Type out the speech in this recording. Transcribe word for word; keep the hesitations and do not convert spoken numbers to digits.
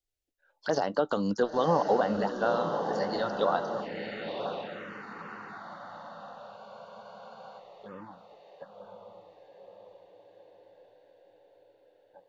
Khách sạn có cần tư vấn không? Ủa bạn đặt ờ, khách sạn gì không? Chỗ ở thôi. Ừ, đúng rồi.